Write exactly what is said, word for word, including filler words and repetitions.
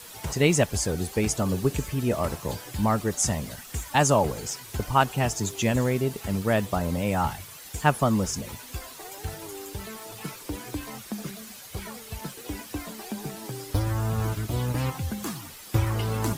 Today's episode is based on the Wikipedia article, Margaret Sanger. As always, the podcast is generated and read by an A I. Have fun listening.